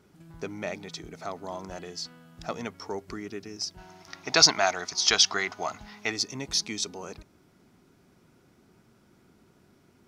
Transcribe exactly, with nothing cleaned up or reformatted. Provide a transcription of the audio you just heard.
the magnitude of how wrong that is, how inappropriate it is. It doesn't matter if it's just grade one. It is inexcusable at